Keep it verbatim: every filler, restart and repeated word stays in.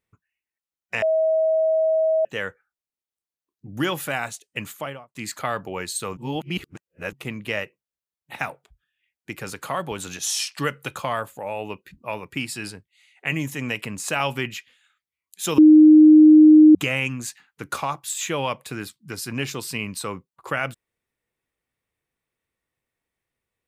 and there real fast and fight off these carboys so we'll be that can get help, because the carboys will just strip the car for all the all the pieces and anything they can salvage. So the gangs, the cops show up to this this initial scene. So Krabs